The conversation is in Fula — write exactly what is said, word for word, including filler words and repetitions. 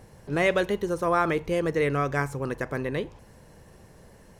nayeɓal tetti so sowama e temedere nogas wona capanɗe nayyi